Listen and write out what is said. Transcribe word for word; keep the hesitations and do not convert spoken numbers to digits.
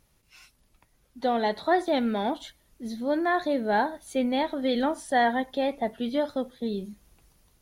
Dans la troisième manche, Zvonareva s'énerve et lance sa raquette à plusieurs reprises.